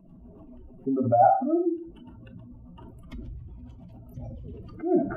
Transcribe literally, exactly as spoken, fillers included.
In the bathroom? Good